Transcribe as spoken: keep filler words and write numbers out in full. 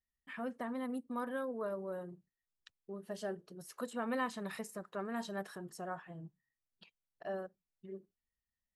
حاولت اعملها مية مرة و... و... وفشلت، بس كنتش بعملها عشان اخس، أنا كنت بعملها عشان اتخن بصراحة يعني. أه